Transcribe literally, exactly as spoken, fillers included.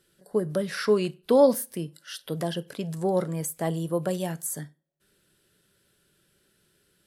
такой большой и толстый, что даже придворные стали его бояться.